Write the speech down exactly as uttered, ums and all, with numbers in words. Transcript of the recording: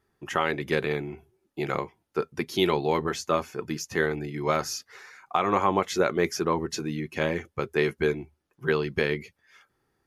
I'm trying to get in, you know, the, the Kino Lorber stuff, at least here in the U S. I don't know how much that makes it over to the U K, but they've been really big.